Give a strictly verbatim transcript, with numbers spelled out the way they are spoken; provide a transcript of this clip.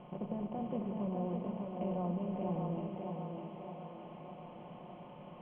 Rappresentante più famoso: Erode il Grande.